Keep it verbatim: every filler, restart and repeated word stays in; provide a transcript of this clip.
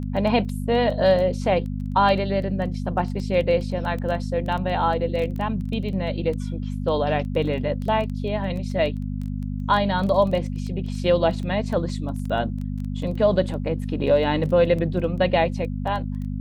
Hani hepsi e, şey ailelerinden, işte başka şehirde yaşayan arkadaşlarından veya ailelerinden birine iletişim kişisi olarak belirlediler ki hani şey aynı anda on beş kişi bir kişiye ulaşmaya çalışmasın. Çünkü o da çok etkiliyor. Yani böyle bir durumda gerçekten